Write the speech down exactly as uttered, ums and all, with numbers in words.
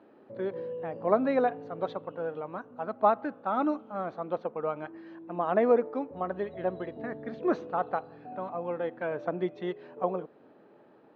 குழந்தைகளை சந்தோஷப்பட்டது இல்லாமல் அதை பார்த்து தானும் சந்தோஷப்படுவாங்க. நம்ம அனைவருக்கும் மனதில் இடம் பிடித்த கிறிஸ்மஸ் தாத்தா அவங்களுடைய க சந்தித்து அவங்களுக்கு